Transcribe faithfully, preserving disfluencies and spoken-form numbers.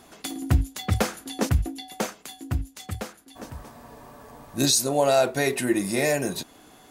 This is the One-Eyed Patriot again. It's